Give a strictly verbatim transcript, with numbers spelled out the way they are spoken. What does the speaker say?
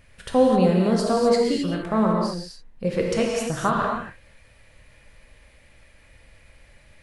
told me I must always keep my promise, if it takes the high.